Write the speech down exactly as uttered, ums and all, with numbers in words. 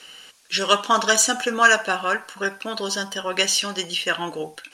Je reprendrai simplement la parole pour répondre aux interrogations des différents groupes.